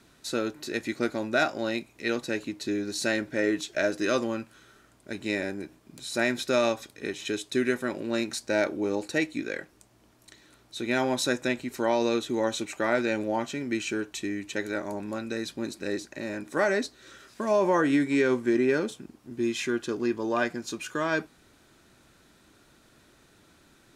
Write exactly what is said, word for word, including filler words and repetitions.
So if you click on that link, it'll take you to the same page as the other one. Again, same stuff, it's just two different links that will take you there. So again, I want to say thank you for all those who are subscribed and watching. Be sure to check us out on Mondays, Wednesdays, and Fridays for all of our Yu-Gi-Oh videos. Be sure to leave a like and subscribe.